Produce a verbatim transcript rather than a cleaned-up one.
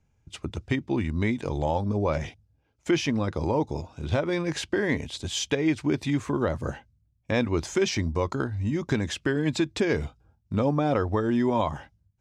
It's with the people you meet along the way. Fishing like a local is having an experience that stays with you forever. And with Fishing Booker, you can experience it too, no matter where you are.